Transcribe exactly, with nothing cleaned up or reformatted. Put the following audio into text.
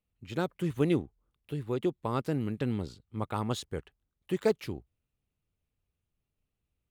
جناب تُہۍ ؤنِو، تُہۍ وٲتِو پانژن مِنٹن منٛز مقامس پٮ۪ٹھ، تُہۍ کتہِ چھِوٕ؟